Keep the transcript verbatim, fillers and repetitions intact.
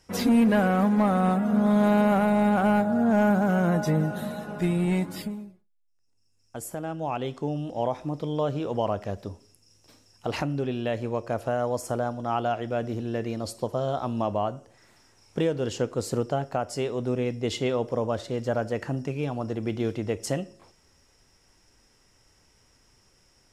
আসসালামু আলাইকুম ওয়া রাহমাতুল্লাহি ওয়া বারাকাতুহু। আলহামদুলিল্লাহি ওয়া কাফা ওয়া সালামুন আলা ইবাদিহিল্লাযীনা ইসতাফা, আম্মা বাদ। প্রিয় দর্শক শ্রোতা, কাছে ও দূরে, দেশে ও প্রবাসে যারা যেখান থেকে আমাদের ভিডিওটি দেখছেন,